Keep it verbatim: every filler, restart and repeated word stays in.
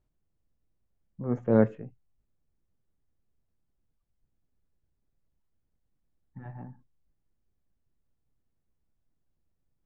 বুঝতে পারছি। হ্যাঁ, হ্যাঁ।